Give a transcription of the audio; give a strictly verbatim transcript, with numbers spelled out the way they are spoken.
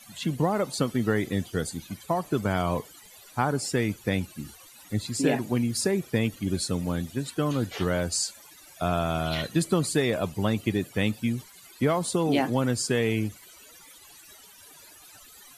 she brought up something very interesting. She talked about how to say thank you. And she said, yeah. when you say thank you to someone, just don't address, uh, just don't say a blanketed thank you. You also yeah. want to say,